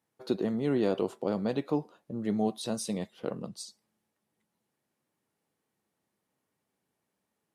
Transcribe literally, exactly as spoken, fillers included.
conducted a myriad of biomedical and remote sensing experiments.